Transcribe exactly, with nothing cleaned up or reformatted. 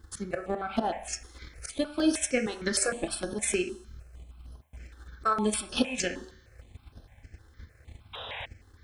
over our heads, swiftly skimming the surface of the sea. On this occasion,